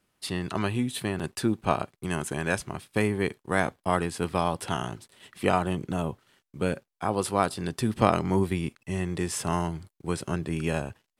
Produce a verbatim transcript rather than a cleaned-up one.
I'm a huge fan of Tupac, you know what I'm saying? That's my favorite rap artist of all times, if y'all didn't know. But I was watching the Tupac movie, and this song was on the uh,